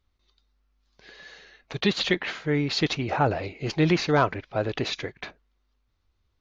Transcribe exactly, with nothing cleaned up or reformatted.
The district-free city Halle is nearly surrounded by the district.